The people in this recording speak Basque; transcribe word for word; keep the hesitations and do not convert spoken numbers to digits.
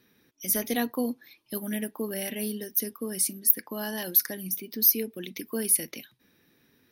Esaterako, eguneroko beharrei lotzeko ezinbestekoa da euskal instituzio politikoa izatea.